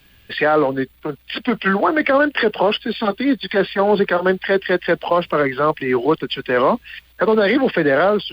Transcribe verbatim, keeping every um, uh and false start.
On est un petit peu plus loin, mais quand même très proche. Santé, éducation, c'est quand même très, très, très proche, par exemple, les routes, et cetera. Quand on arrive au fédéral,